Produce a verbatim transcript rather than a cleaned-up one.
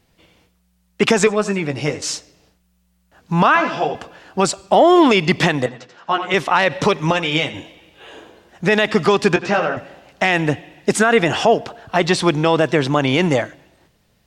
because it wasn't even his. My hope was only dependent on if I had put money in. Then I could go to the teller, and it's not even hope. I just would know that there's money in there.